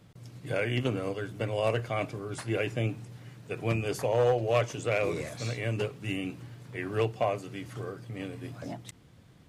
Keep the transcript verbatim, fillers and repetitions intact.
Yeah, even though there's been a lot of controversy, I think that when this all washes out, yes. it's going to end up being a real positive for our community. Yeah.